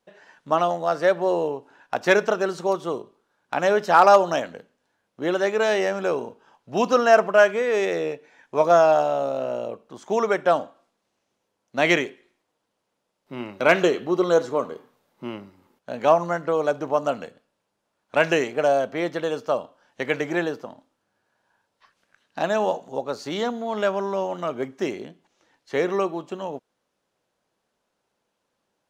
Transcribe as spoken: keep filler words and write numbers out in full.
మనం కాసేపు ఆ చరిత్ర తెలుసుకోవచ్చు అనేవి చాలా ఉన్నాయండి. వీళ్ళ దగ్గర ఏమీ లేవు. బూతులు నేర్పడానికి ఒక స్కూల్ పెట్టాం నగిరి, రండి బూతులు నేర్చుకోండి, గవర్నమెంట్ లబ్ధి పొందండి, రండి ఇక్కడ పిహెచ్డీలు ఇస్తాం, ఇక్కడ డిగ్రీలు ఇస్తాం అనే ఒక సీఎం లెవెల్లో ఉన్న వ్యక్తి చైర్లో కూర్చుని